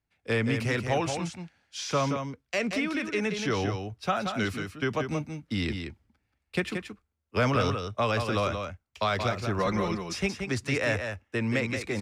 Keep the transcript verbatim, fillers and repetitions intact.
Uh, Michael Poulsen, som, som angiveligt ind et show, show tager en snøffel, dypper den i ketchup, ketchup remoulade og ristet løg, og er klar til rock'n'roll. Tænk, hvis det er den magiske